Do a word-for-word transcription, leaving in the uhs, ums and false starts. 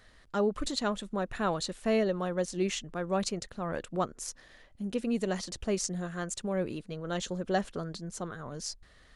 I will put it out of my power to fail in my resolution by writing to Clara at once, and giving you the letter to place in her hands tomorrow evening when I shall have left London some hours.